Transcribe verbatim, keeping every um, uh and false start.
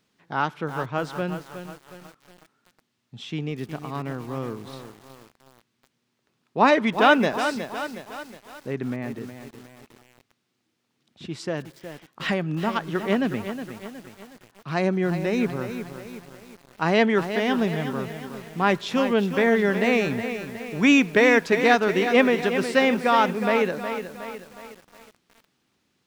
after her husband, and she needed to honor Rose. "Why have you done this?" they demanded. She said, "I am not your enemy. I am your neighbor. I am your family member. My children bear your name. We bear together the image of the same God who made us."